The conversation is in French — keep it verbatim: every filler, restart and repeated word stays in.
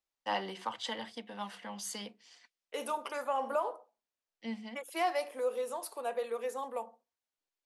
Tu les fortes chaleurs qui peuvent influencer. Et donc le vin blanc, Mmh. c'est fait avec le raisin, ce qu'on appelle le raisin blanc?